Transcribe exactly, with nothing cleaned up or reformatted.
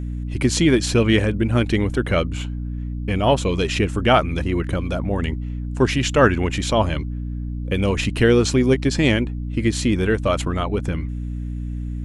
He could see that Sylvia had been hunting with her cubs, and also that she had forgotten that he would come that morning, for she started when she saw him, and though she carelessly licked his hand, he could see that her thoughts were not with him.